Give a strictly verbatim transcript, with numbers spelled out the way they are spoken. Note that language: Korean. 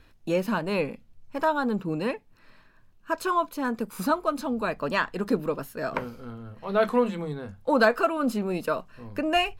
예산을 해당하는 돈을 하청업체한테 구상권 청구할 거냐 이렇게 물어봤어요. 에, 에. 어, 날카로운 질문이네. 어 날카로운 질문이죠. 어. 근데